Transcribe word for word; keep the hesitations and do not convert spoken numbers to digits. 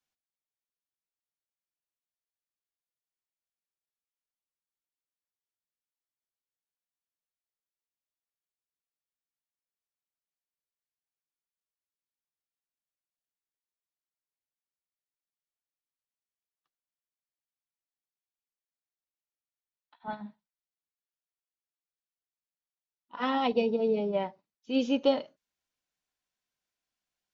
Ajá. Ah, ya, ya, ya, ya. Sí, sí te,